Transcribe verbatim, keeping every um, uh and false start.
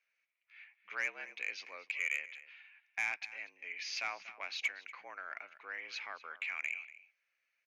Grayland is located at in the southwestern corner of Grays Harbor County.